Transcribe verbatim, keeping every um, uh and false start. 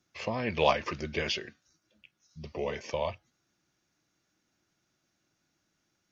Find life in the desert, the boy thought.